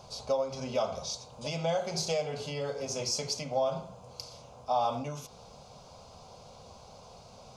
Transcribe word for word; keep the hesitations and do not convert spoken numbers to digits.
going to the youngest. The American standard here is a sixty-one. Um, new